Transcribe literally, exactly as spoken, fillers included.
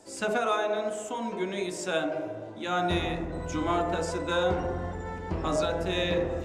Səfər ayının son günü isə, yəni cumartəsidə Hazreti